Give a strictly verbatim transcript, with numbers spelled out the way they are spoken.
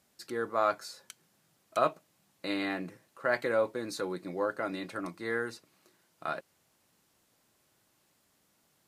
gearbox up and crack it open so we can work on the internal gears. Uh,